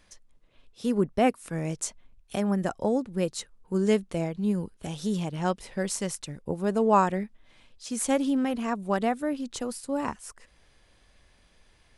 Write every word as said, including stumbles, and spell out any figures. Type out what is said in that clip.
He would beg for it, and when the old witch who lived there knew that he had helped her sister over the water, she said he might have whatever he chose to ask.